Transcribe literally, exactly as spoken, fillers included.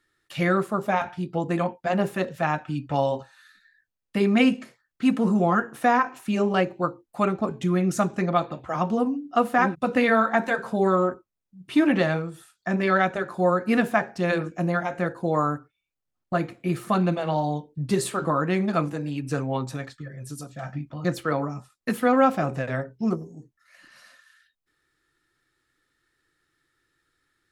care for fat people. They don't benefit fat people. They make people who aren't fat feel like we're quote unquote doing something about the problem of fat, but they are at their core punitive, and they are at their core ineffective, and they're at their core like a fundamental disregarding of the needs and wants and experiences of fat people. It's real rough. It's real rough out there. Ooh.